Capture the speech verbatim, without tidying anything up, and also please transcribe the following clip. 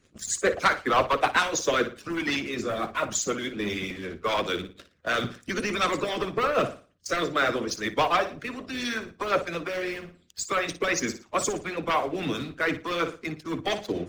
spectacular, but the outside truly is uh, absolutely a garden. Um, you could even have a garden birth. Sounds mad, obviously, but I, people do birth in a very strange places. I saw a thing about a woman gave birth into a bottle.